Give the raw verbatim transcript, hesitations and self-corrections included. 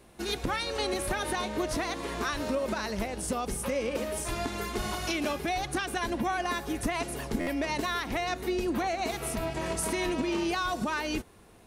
The prime ministers I could check and global heads of states, innovators and world architects, women are heavyweights. Still we are white.